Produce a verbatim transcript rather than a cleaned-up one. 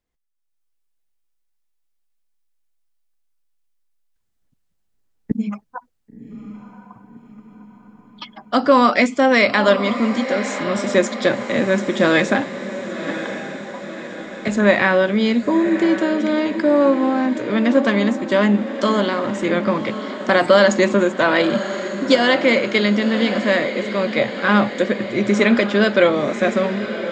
O como esta de A Dormir Juntitos, no sé si has escuchado, has escuchado esa. Esa de A Dormir Juntitos, ay, como antes. Bueno, esa también la escuchaba en todo lado, así igual como que para todas las fiestas estaba ahí. Y ahora que, que lo entiendo bien, o sea, es como que, ah, te, te hicieron cachuda, pero, o sea, son